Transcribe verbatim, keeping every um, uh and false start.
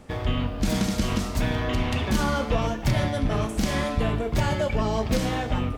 I walked in the mall stand over by the wall where I